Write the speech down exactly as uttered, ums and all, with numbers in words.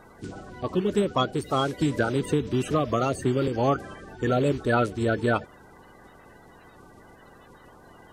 हुकूमत पाकिस्तान की जानिब से दूसरा बड़ा सिविल अवार्ड हिलाल इम्तियाज दिया गया।